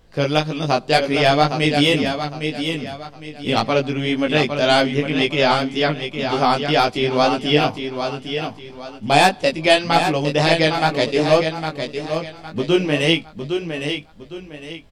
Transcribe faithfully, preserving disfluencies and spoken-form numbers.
කරලා කරන සත්‍යක්‍රියාවක් මේ තියෙන්නේ. අපර දුරු වීමට එක්තරා විදිහක මේකේ ආන්තියක් මේකේ සාන්තිය ආශිර්වාද තියෙනවා. බයත් ඇති ගැන්මක් ලොමු දැහැ ගැන්මක් ඇති වුණොත් බුදුන් මෙනෙහි බුදුන් මෙනෙහි බුදුන් මෙනෙහි